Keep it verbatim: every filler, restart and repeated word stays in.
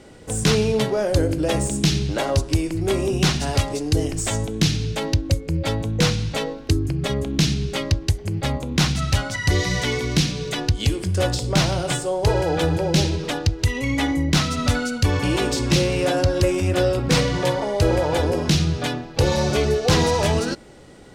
Seem worthless, now give me happiness. You've touched my soul. Each day a little bit more.